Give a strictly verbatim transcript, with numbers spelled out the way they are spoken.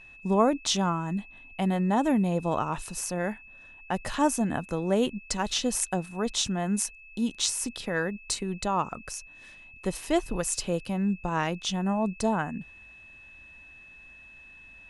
Lord John, and another naval officer, a cousin of the late Duchess of Richmond's, each secured two dogs. The fifth was taken by General Dunn.